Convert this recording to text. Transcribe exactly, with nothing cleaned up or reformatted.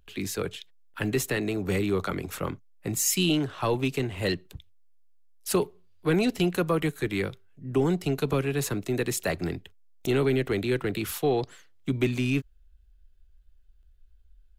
research, understanding where you are coming from, and seeing how we can help. So when you think about your career, don't think about it as something that is stagnant. You know, when you're twenty or twenty-four, you believe